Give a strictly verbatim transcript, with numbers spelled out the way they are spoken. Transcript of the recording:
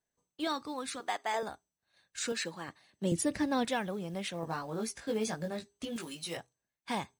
又要跟我说拜拜了。说实话，每次看到这样留言的时候吧，我都特别想跟他叮嘱一句：嘿，